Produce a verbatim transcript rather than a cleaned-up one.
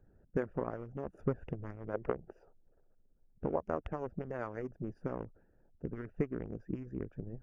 Therefore I was not swift in my remembrance. But what thou tellest me now aids me so, that the refiguring is easier to me.